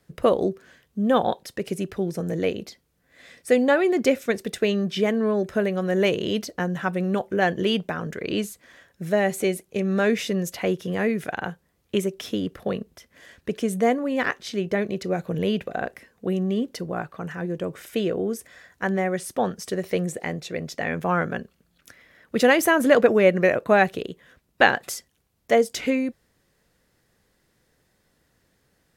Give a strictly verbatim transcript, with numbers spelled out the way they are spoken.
pull, not because he pulls on the lead. So knowing the difference between general pulling on the lead and having not learnt lead boundaries versus emotions taking over is a key point, because then we actually don't need to work on lead work. We need to work on how your dog feels and their response to the things that enter into their environment, which I know sounds a little bit weird and a bit quirky, but there's two